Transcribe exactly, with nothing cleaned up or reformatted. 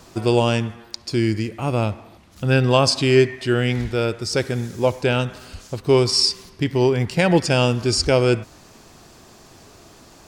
the line to the other. And then last year, during the, the second lockdown, of course, people in Campbelltown discovered